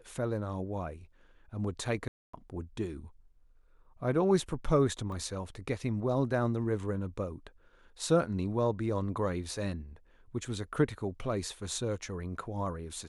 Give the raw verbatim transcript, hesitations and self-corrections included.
fell in our way and would take us up would do. I'd always proposed to myself to get him well down the river in a boat, certainly well beyond Gravesend, which was a critical place for search or inquiry of